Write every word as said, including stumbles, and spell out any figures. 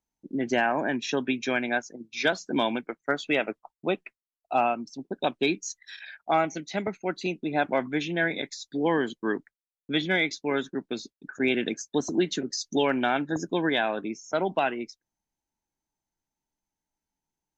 Nadal, and she'll be joining us in just a moment. But first, we have a quick, um, some quick updates. On September fourteenth, we have our Visionary Explorers group. The Visionary Explorers group was created explicitly to explore non-physical realities, subtle body experiences,